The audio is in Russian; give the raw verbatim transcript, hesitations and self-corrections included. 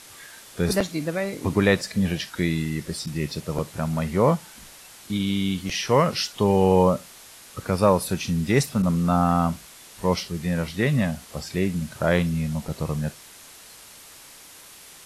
То есть Подожди, давай... погулять с книжечкой и посидеть, это вот прям мое. И еще, что оказалось очень действенным на прошлый день рождения, последний, крайний, ну, который мне